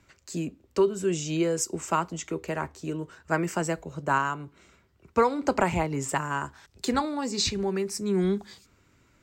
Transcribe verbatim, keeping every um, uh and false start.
que todos os dias o fato de que eu quero aquilo vai me fazer acordar pronta para realizar, que não existir momentos nenhum